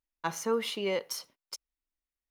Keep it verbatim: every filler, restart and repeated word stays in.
associate